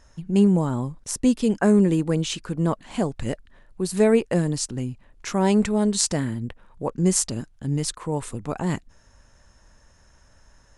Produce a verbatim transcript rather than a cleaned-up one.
Meanwhile, speaking only when she could not help it, was very earnestly trying to understand what Mister and Miss Crawford were at.